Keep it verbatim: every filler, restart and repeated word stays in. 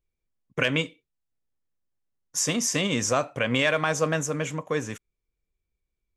Para mim, sim, sim, exato. Para mim era mais ou menos a mesma coisa.